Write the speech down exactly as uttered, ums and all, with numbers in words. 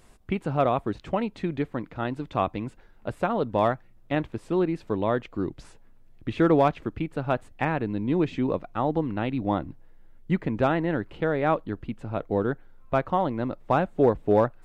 Pizza Hut offers twenty-two different kinds of toppings, a salad bar, and facilities for large groups. Be sure to watch for Pizza Hut's ad in the new issue of Album ninety-one. You can dine in or carry out your Pizza Hut order by calling them at five four four,